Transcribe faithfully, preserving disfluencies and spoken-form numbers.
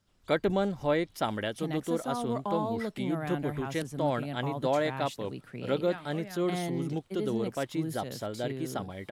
Cutman हो एक चामड्याचो दोतोर आसून तो मुष्टियुध्दपटूचें तोंड आनी दोळे कापप, रगत आनी चड सूज मुक्त दवरपाची जापसालदारकी सांबाळटा.